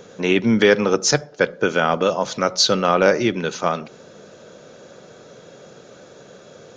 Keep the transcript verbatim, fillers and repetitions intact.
Daneben werden Rezeptwettbewerbe auf nationaler Ebene veranstaltet.